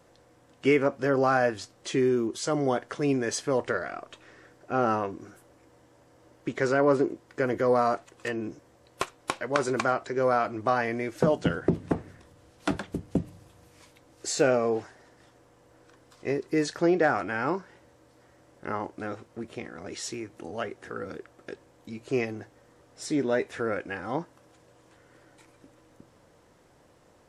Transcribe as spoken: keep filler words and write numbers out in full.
gave up their lives to somewhat clean this filter out. Um, because I wasn't going to go out and I wasn't about to go out and buy a new filter. So it is cleaned out now. I don't know, we can't really see the light through it, but you can see light through it now.